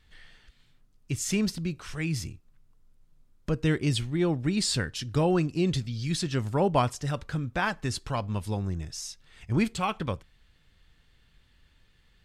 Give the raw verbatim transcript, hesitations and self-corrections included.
It seems to be crazy, but there is real research going into the usage of robots to help combat this problem of loneliness. And we've talked about